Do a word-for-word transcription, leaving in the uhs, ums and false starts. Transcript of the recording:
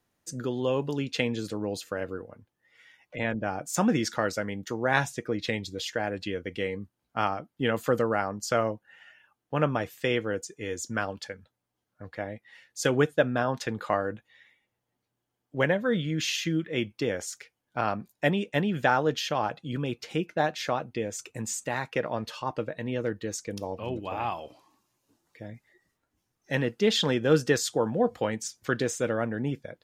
globally changes the rules for everyone. And uh, some of these cards, I mean, drastically change the strategy of the game, uh, you know, for the round. So one of my favorites is Mountain. Okay. So with the Mountain card, whenever you shoot a disc, um, any, any valid shot, you may take that shot disc and stack it on top of any other disc involved. Oh, in the wow. Play. Okay. And additionally, those discs score more points for discs that are underneath it.